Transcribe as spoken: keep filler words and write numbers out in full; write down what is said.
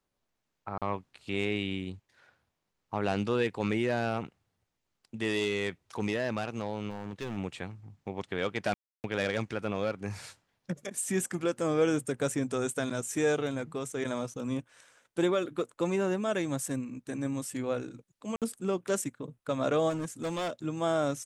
Ah, ok. Hablando de comida, de, de comida de mar, no, no, no tienen mucha. Porque veo que también como que le agregan plátano verde. Sí, es que el plátano verde está casi en todo, está en la sierra, en la costa y en la Amazonía. Pero igual, co- comida de mar hay más en, tenemos igual, como los- lo clásico, camarones, lo más, lo más